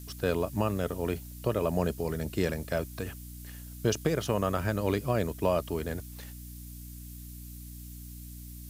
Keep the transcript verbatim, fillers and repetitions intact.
perusteella Manner oli todella monipuolinen kielenkäyttäjä. Myös persoonana hän oli ainutlaatuinen.